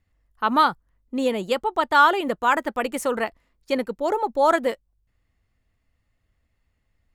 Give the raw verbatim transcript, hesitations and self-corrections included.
அம்மா, நீ என்ன எப்ப பாத்தாலும் இந்த பாடத்த படிக்க சொல்ற, எனக்கு பொறும போறது.